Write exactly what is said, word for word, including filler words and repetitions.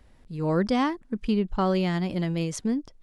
"Your dad?" repeated Pollyanna in amazement.